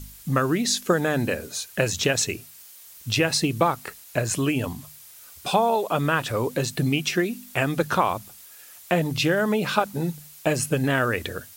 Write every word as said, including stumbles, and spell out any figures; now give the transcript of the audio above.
Maurice Fernandez as Jesse, Jesse Buck as Liam, Paul Amato as Dimitri and the cop, and Jeremy Hutton as the narrator.